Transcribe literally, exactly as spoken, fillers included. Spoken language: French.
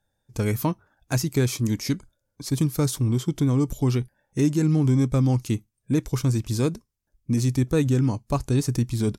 TFun ainsi que la chaîne YouTube. C'est une façon de soutenir le projet et également de ne pas manquer les prochains épisodes. N'hésitez pas également à partager cet épisode